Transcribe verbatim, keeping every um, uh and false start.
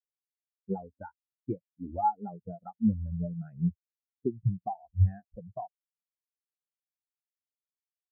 เราจะเก็บหรือว่าเราจะรับเงินนั้นไว้ไหมซึ่งคำตอบนะฮะผมตอบ